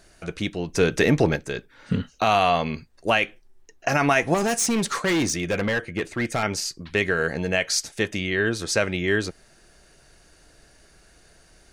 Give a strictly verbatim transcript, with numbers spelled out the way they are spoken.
the people to, to implement it. Hmm. Um, like, and I'm like, well, that seems crazy that America get three times bigger in the next fifty years or seventy years.